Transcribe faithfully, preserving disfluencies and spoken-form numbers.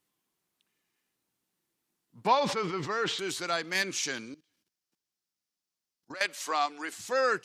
Both of the verses that I mentioned, read from, refer